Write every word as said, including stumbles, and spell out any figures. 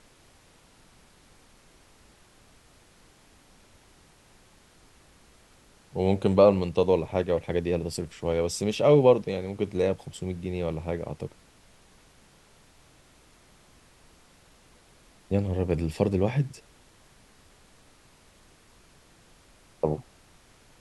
وممكن بقى المنتدى ولا حاجة، والحاجة دي اللي تصرف شوية بس مش قوي برضه، يعني ممكن تلاقيها ب خمسمية جنيه ولا حاجة أعتقد. يا نهار أبيض، الفرد الواحد؟ طب